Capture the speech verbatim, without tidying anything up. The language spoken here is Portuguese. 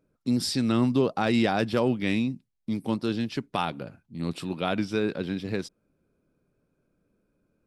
ensinando a I A de alguém enquanto a gente paga. Em outros lugares, a gente recebe